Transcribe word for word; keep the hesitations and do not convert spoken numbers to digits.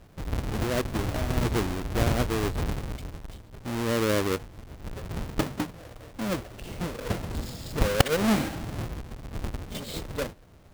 Whatever. Okay, so